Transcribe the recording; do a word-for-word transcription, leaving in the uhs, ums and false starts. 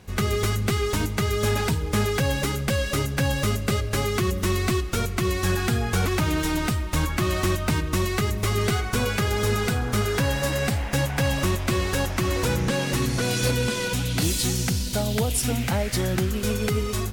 曾爱着你，